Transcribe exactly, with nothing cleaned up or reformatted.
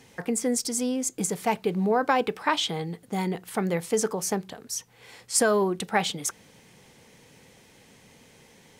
Parkinson's disease is affected more by depression than from their physical symptoms. So depression is